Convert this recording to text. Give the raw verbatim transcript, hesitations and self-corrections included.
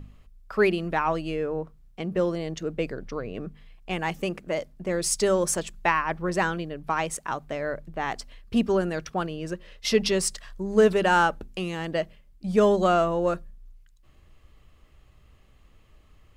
creating value and building into a bigger dream. And I think that there's still such bad, resounding advice out there that people in their twenties should just live it up and YOLO